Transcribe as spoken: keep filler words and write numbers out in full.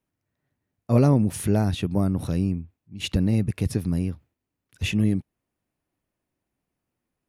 העולם המופלא שבו אנו חיים משתנה בקצב מהיר. השינויים